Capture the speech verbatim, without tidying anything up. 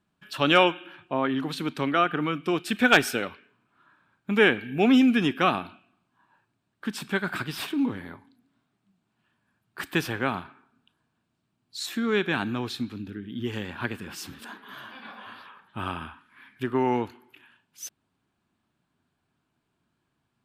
저녁 어, 일곱 시부터인가 그러면 또 집회가 있어요. 근데 몸이 힘드니까 그 집회가 가기 싫은 거예요. 그때 제가 수요 예배 안 나오신 분들을 이해하게 되었습니다. 아, 그리고